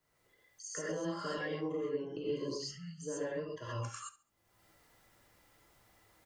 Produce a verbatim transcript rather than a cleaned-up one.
сказав Харі Мурин Ісус, зареготав.